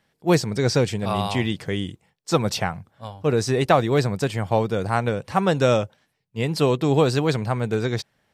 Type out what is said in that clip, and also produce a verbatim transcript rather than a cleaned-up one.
为什么这个社群的凝聚力可以这么强、哦、或者是诶到底为什么这群 holder 他的他们的粘着度，或者是为什么他们的这个